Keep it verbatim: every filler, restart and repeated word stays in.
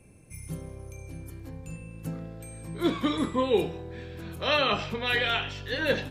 Oh my gosh. Ugh.